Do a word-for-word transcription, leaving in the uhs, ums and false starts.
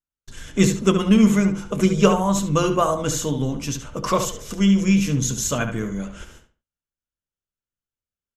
is the manoeuvring of the Yars mobile missile launchers across three regions of Siberia.